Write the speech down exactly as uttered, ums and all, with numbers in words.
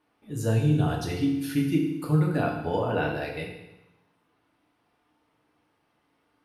ޒަހީނާ ޖެހި ފިތި ކޮނޑުގައި ބޯއަޅާލައިގެން